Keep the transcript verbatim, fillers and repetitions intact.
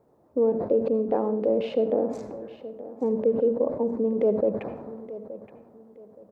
were taking down their shutters and people were opening their bedroom.